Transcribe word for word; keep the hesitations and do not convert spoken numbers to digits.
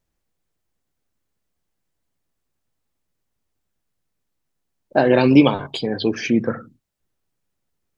Eh, grandi macchine sono uscite.